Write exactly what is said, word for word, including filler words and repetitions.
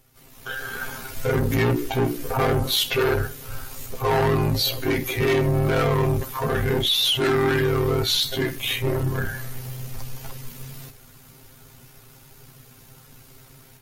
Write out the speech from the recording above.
A gifted punster, Owens became known for his surrealistic humor.